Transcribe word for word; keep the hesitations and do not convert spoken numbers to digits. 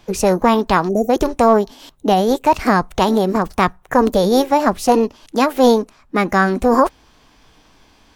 thực sự quan trọng đối với chúng tôi để kết hợp trải nghiệm học tập không chỉ với học sinh, giáo viên mà còn thu hút